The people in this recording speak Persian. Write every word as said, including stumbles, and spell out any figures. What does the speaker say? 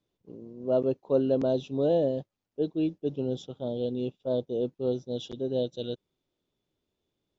و به کل مجموعه بگویید بدون سخنرانی فرد ابراز نشده در جلسه